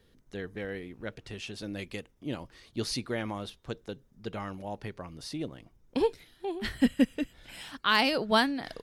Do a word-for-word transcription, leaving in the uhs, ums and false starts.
they're very repetitious, and they get, you know, you'll see grandmas put the, the darn wallpaper on the ceiling. I one